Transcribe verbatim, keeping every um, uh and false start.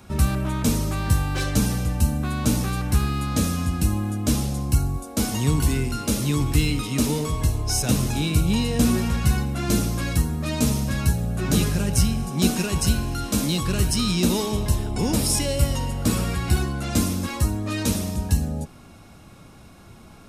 Не убей, не убей его сомнением. Не кради, не кради, не кради его у всех.